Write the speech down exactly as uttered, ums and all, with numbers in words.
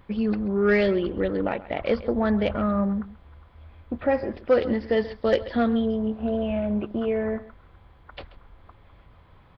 He really, really liked that. It's the one that um you press his foot and it says foot, tummy, hand, ear.